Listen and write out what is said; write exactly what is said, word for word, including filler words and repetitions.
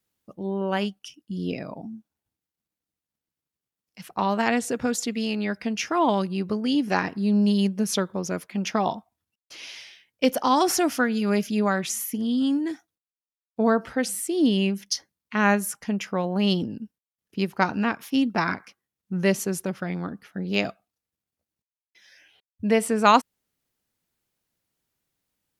like you. If all that is supposed to be in your control, you believe that you need the circles of control. It's also for you if you are seen or perceived as controlling. If you've gotten that feedback, this is the framework for you. This is also